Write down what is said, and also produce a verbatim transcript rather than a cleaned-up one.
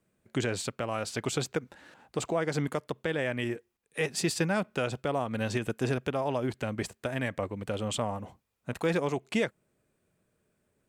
kyseisessä pelaajassa, kun se sitten, tuossa kun aikaisemmin katsoi pelejä, niin et, siis se näyttää se pelaaminen siltä, että ei siellä pitää olla yhtään pistettä enempää kuin mitä se on saanut. Että kun ei se osu kiekko